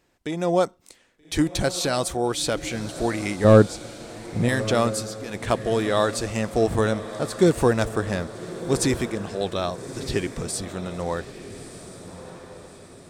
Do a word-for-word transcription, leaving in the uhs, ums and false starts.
But you know what? Two touchdowns, four receptions, forty-eight yards. And Aaron Jones is getting a couple of yards, a handful for him. That's good for enough for him. Let's see if he can hold out the titty pussy from the North.